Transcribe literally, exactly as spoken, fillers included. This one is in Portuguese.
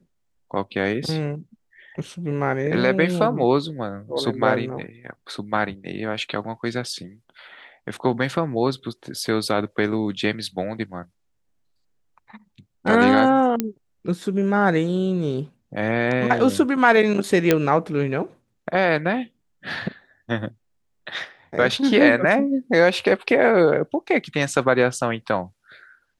Qual que é esse? Hum, o Submarino, Ele é bem não famoso, mano. tô lembrado, não. Submarinei, Submarinei, eu acho que é alguma coisa assim. Ele ficou bem famoso por ter- ser usado pelo James Bond, mano. Tá ligado? Ah, o Submarine. Mas o É, Submarine não seria o Nautilus, não? é, né? Eu É. acho que é, né? Eu acho que é porque. Por que que tem essa variação então?